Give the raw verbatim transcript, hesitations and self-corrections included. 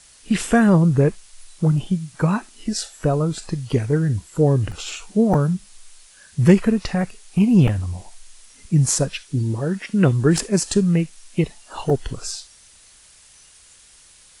he found that when he got his fellows together and formed a swarm, they could attack any animal in such large numbers as to make it helpless.